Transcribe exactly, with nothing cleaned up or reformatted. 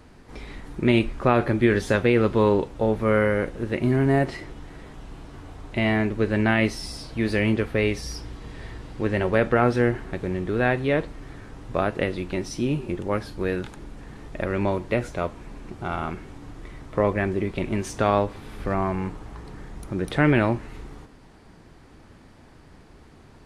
make cloud computers available over the internet and with a nice user interface within a web browser. I couldn't do that yet, but as you can see, it works with a remote desktop um, program that you can install from, from the terminal.